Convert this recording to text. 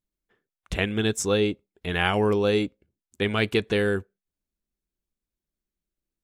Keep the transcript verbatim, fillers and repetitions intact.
ten minutes late, an hour late. They might get there